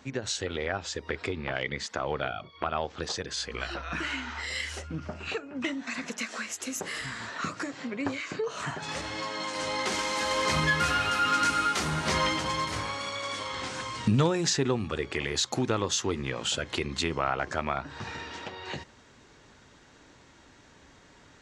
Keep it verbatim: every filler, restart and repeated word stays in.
La vida se le hace pequeña en esta hora para ofrecérsela. Ven, ven para que te acuestes. Oh, Gabriel. No es el hombre que le escuda los sueños a quien lleva a la cama,